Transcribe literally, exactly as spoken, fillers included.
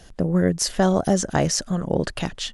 The words fell as ice on Old Ketch.